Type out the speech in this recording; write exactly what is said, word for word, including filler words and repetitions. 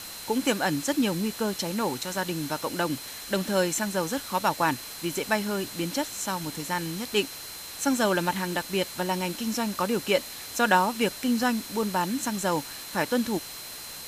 cũng tiềm ẩn rất nhiều nguy cơ cháy nổ cho gia đình và cộng đồng. Đồng thời, xăng dầu rất khó bảo quản vì dễ bay hơi, biến chất sau một thời gian nhất định. Xăng dầu là mặt hàng đặc biệt và là ngành kinh doanh có điều kiện, do đó việc kinh doanh buôn bán xăng dầu phải tuân thủ